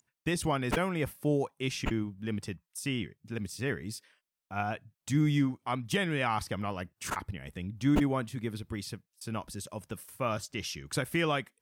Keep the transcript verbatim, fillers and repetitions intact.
this one is only a four-issue limited series. Limited series. Uh, do you? I'm genuinely asking. I'm not like trapping you or anything. Do you want to give us a brief synopsis of the first issue? Because I feel like